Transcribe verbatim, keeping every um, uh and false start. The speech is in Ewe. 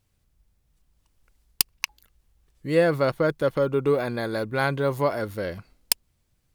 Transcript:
wuieve ƒe teƒeɖoɖo ene le blaadre vɔ eve.